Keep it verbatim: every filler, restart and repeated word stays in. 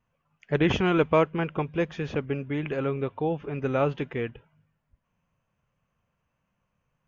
Additional apartment complexes have been built along the cove in the last decade.